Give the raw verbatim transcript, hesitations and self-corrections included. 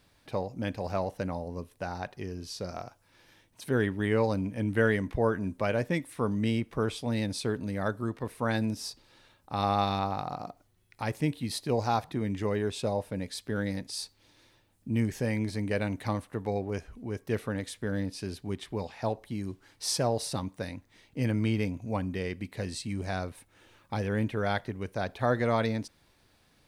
mental health and all of that is, uh, it's very real and, and very important. But I think for me personally, and certainly our group of friends, uh, I think you still have to enjoy yourself and experience new things and get uncomfortable with, with different experiences, which will help you sell something in a meeting one day because you have either interacted with that target audience